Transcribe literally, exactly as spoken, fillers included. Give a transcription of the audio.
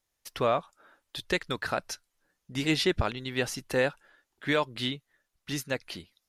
Histoire de technocrates dirigée par l'universitaire Gueorgui Bliznachki.